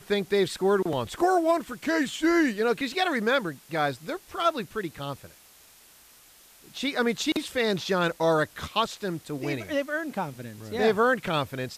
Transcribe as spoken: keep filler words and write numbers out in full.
think they've scored one. Score one for K C, you know, because you got to remember, guys, they're probably pretty confident. Chief, I mean, Chiefs fans, John, are accustomed to winning. They've, they've earned confidence. Right. Yeah. They've earned confidence.